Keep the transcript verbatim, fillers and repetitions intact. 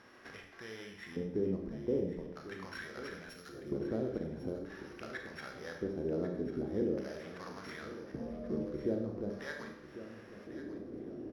Este nos plantea importantes consideraciones sobre libertad de prensa, la responsabilidad empresarial ante el flagelo de la desinformación. Su oficial nos plantea